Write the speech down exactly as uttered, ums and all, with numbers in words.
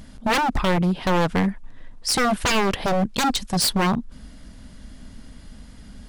One party, however, soon followed him into the swamp.